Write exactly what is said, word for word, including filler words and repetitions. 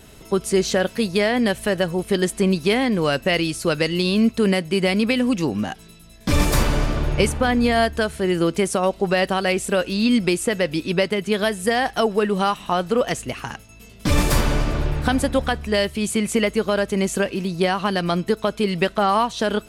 القدس الشرقية نفذه فلسطينيان، وباريس وبرلين تنددان بالهجوم. إسبانيا تفرض تسع عقوبات على إسرائيل بسبب إبادة غزة، أولها حظر أسلحة. خمسة قتلى في سلسلة غارات إسرائيلية على منطقة البقاع شرق